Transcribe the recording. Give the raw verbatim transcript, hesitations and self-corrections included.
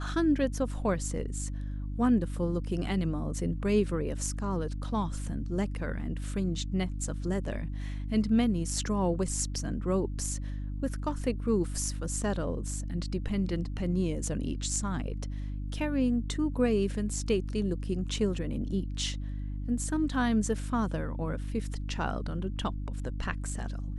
hundreds of horses, wonderful-looking animals in bravery of scarlet cloth and lacquer and fringed nets of leather, and many straw wisps and ropes, with Gothic roofs for saddles and dependent panniers on each side, carrying two grave and stately-looking children in each, and sometimes a father or a fifth child on the top of the pack saddle.